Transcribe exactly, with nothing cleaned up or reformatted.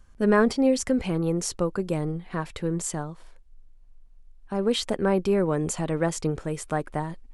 The mountaineer's companion spoke again, half to himself. "I wish that my dear ones had a resting place like that.